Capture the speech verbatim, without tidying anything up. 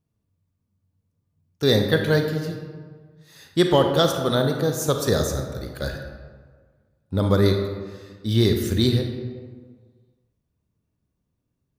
तो anchor try कीजिए। ये पॉडकास्ट बनाने का सबसे आसान तरीका है। नंबर एक, ये फ्री है।